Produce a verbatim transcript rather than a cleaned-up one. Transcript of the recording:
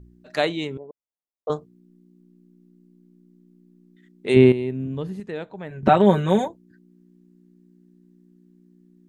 calle. Eh, no sé si te había comentado o no.